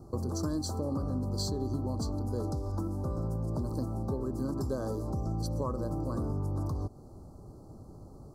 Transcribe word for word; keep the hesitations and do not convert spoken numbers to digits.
But to transform it into the city he wants it to be. And I think what we're doing today is part of that plan.